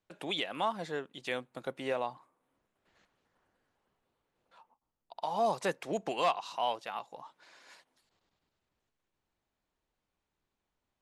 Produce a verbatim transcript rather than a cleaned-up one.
读研吗？还是已经本科毕业了？哦，在读博啊，好家伙！